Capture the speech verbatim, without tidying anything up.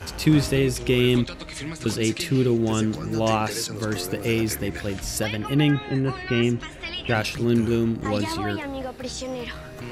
Tuesday's game was a two to one loss versus the A's. They played seven innings in this game. Josh Lindblom was your